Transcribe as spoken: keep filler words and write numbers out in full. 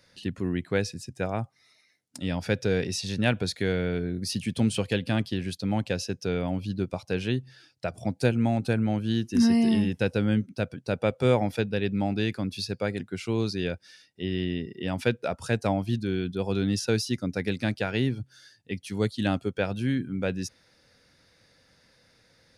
les pull requests, et cetera. Et en fait, euh, et c'est génial parce que si tu tombes sur quelqu'un qui est justement qui a cette euh, envie de partager, t'apprends tellement, tellement vite et, ouais. et t'as, t'as même t'as, t'as pas peur en fait d'aller demander quand tu sais pas quelque chose et et, et en fait après t'as envie de, de redonner ça aussi quand t'as quelqu'un qui arrive et que tu vois qu'il est un peu perdu, bah des